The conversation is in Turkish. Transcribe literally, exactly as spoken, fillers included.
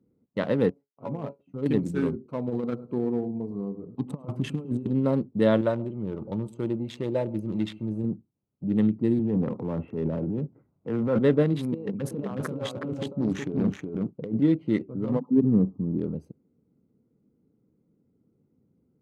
Ya, evet ama Ama şöyle bir durum. kimse tam olarak doğru olmaz abi. Bu tartışma üzerinden değerlendirmiyorum. Onun söylediği şeyler bizim ilişkimizin dinamikleri üzerine olan şeylerdi. Eee, ve ve ben, işte, Hımm. mesela arkadaşlarla çok buluşuyorum. Eee, diyor ki, Hı "Zaman hı. ayırmıyorsun." diyor mesela.